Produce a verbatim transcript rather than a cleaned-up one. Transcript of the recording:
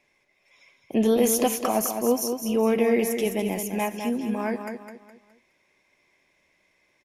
In the list of Gospels, the order is given as Matthew, Mark,